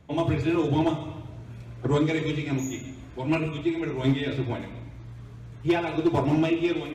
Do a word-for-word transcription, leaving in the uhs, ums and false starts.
former President Obama, Rohingya refugee camp, former refugee camp Rohingya Sukhwani. He allowed to Burma my year.